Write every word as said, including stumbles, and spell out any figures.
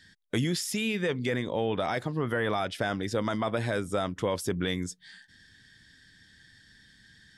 you see them getting older. I come from a very large family. So my mother has um, twelve siblings.